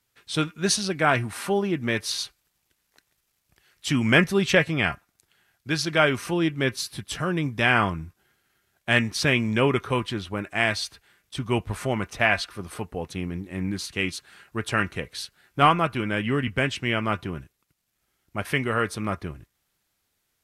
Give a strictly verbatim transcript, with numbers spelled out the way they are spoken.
So this is a guy who fully admits to mentally checking out. This is a guy who fully admits to turning down and saying no to coaches when asked to go perform a task for the football team, in, in this case, return kicks. No, I'm not doing that. You already benched me. I'm not doing it. My finger hurts. I'm not doing it.